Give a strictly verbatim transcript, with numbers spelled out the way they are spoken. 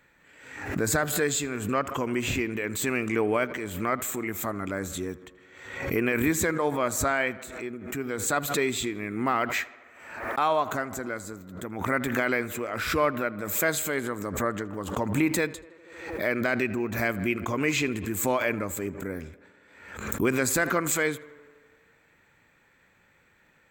The substation is not commissioned and seemingly work is not fully finalized yet. In a recent oversight into the substation in March, our councillors at the Democratic Alliance were assured that the first phase of the project was completed and that it would have been commissioned before end of April. With the second phase